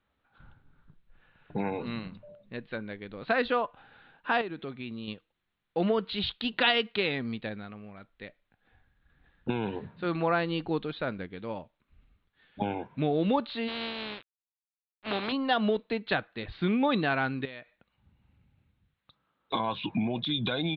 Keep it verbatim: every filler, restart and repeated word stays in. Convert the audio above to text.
うん、うん、やってたんだけど、最初入るときにお餅引き換え券みたいなのもらって、うん、それもらいに行こうとしたんだけど、うん、もうお餅もうみんな持ってっちゃってすんごい並んで、ああ、餅大人